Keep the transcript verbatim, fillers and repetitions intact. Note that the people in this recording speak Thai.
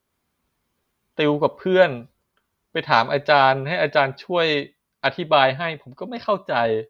ติวกับเพื่อน ไปถามอาจารย์ให้อาจารย์ช่วยอธิบายให้ ผมก็ไม่เข้าใจ